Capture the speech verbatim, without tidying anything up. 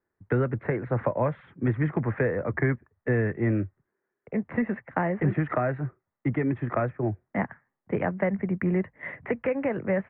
bedre betale sig for os, hvis vi skulle på ferie og købe øh, en... En tysk rejse. En tysk rejse. Igennem et tysk rejsebureau. Ja, det er vanvittigt billigt. Til gengæld vil jeg